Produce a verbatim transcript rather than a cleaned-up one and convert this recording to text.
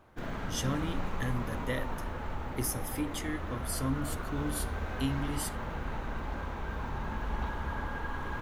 "Johnny and the Dead" is a feature of some schools' English